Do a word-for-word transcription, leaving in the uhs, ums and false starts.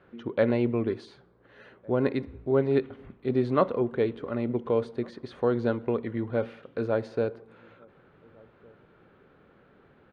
to enable this. When it when it, it is not okay to enable caustics is, for example, if you have, as I said,